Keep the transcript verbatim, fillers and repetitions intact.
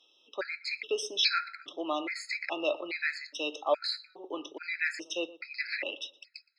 Politikwissenschaft und Romanistik an der Universität Augsburg und Universität Bielefeld.